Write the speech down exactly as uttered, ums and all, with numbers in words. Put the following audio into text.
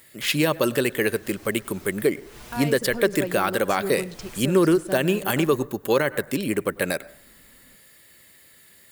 ஷியா பல்கலைக்கழகத்தில் படிக்கும் பெண்கள் இந்த சட்டத்திற்கு ஆதரவாக இன்னொரு தனி அணிவகுப்பு போராட்டத்தில் ஈடுபட்டனர்.